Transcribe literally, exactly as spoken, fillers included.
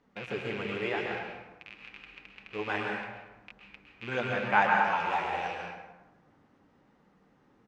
หนังสือพิมพ์วันนี้หรือยังรู้ไหมเรื่องนั้นกลายเป็นข่าวใหญ่แล้ว